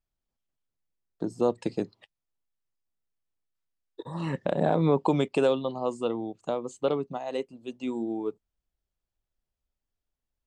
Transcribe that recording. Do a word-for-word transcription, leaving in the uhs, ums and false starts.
بالظبط كده. يا عم كوميك كده، قلنا نهزر وبتاع، بس ضربت معايا لقيت الفيديو.